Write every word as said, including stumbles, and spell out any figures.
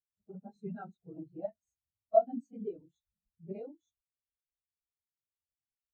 professionals col·legiats poden ser lleus, greus